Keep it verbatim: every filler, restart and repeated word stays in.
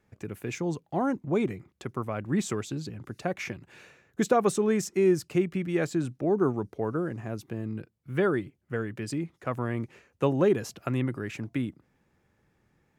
Elected officials aren't waiting to provide resources and protection. Gustavo Solis is KPBS's border reporter and has been very, very busy covering the latest on the immigration beat.